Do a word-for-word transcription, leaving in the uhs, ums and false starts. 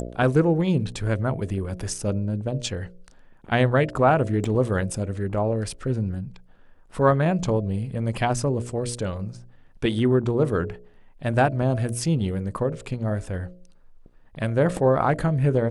I little weened to have met with you at this sudden adventure. I am right glad of your deliverance out of your dolorous imprisonment. For a man told me, in the castle of Four Stones, that ye were delivered, and that man had seen you in the court of King Arthur. And therefore I come hither